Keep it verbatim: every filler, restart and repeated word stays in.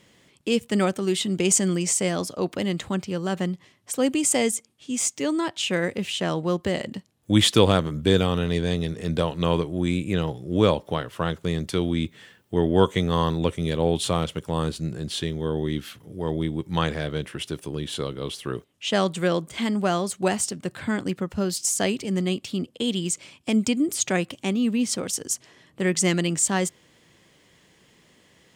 If the North Aleutian Basin lease sales open in twenty eleven, Slaby says he's still not sure if Shell will bid. We still haven't bid on anything and, and don't know that we, you know, will, quite frankly, until we, we're working on looking at old seismic lines and, and seeing where we've where we w- might have interest if the lease sale goes through. Shell drilled ten wells west of the currently proposed site in the nineteen eighties and didn't strike any resources. They're examining size.